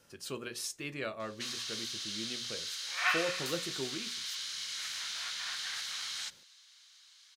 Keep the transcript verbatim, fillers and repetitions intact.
so that its stadia are redistributed to union players for political reasons.